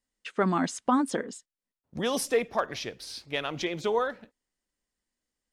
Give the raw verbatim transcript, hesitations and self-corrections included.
from our sponsors. Real Estate Partnerships. Again, I'm James Orr.